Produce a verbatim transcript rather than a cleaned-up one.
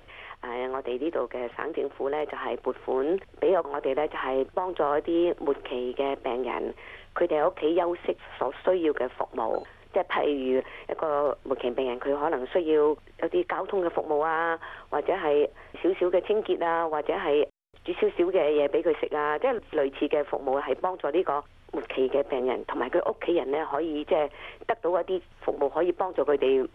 誒，我哋呢度嘅省政府咧就係撥款俾我哋咧，就係幫助一啲末期嘅病人，佢哋喺屋企休息所需要嘅服務。即係譬如一個末期病人，佢可能需要有啲交通嘅服務啊，或者係少少嘅清潔啊，或者係煮少少嘅嘢俾佢食啊，即係類似嘅服務係幫助呢個末期嘅病人同埋佢屋企人咧，可以即係得到一啲服務，可以幫助佢哋